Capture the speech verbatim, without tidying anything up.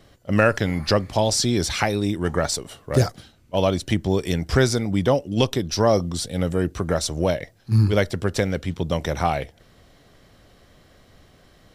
American drug policy is highly regressive, right? Yeah. A lot of these people in prison, we don't look at drugs in a very progressive way. Mm. We like to pretend that people don't get high.